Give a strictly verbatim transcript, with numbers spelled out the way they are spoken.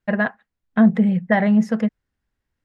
¿verdad? Antes de estar en eso que...